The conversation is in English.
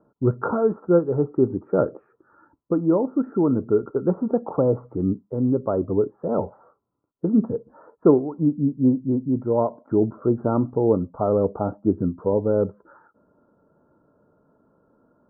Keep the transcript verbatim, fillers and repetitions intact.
recurs throughout the history of the church, but you also show in the book that this is a question in the Bible itself, isn't it? So you, you, you, you draw up Job, for example, and parallel passages in Proverbs.